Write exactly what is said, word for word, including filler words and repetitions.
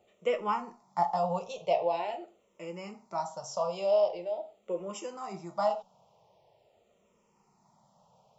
that one I, I will eat that one, and then plus the soya, you know, promotion lor if you buy